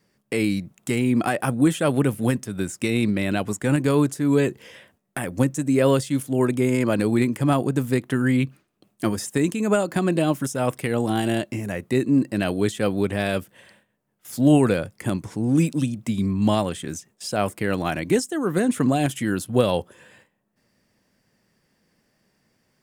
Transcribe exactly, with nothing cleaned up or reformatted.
a game. I, I wish I would have went to this game, man. I was going to go to it. I went to the L S U Florida game. I know we didn't come out with the victory. I was thinking about coming down for South Carolina, and I didn't, and I wish I would have. Florida completely demolishes South Carolina. Gets their revenge from last year as well.